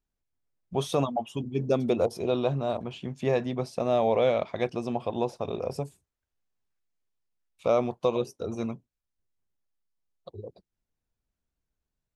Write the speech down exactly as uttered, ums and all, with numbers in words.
بص انا مبسوط جدا بالاسئله اللي احنا ماشيين فيها دي، بس انا ورايا حاجات لازم اخلصها للاسف، فمضطر استاذنك.